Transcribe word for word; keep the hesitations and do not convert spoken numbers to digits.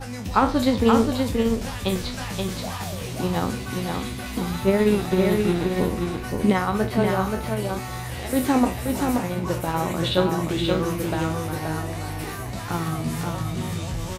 Also just being, also just being, in, in, you know, you know, very, very, very beautiful. Now I'm gonna tell y'all, I'm gonna tell y'all. Every time, every time I end about or show them videos about, about, um, um.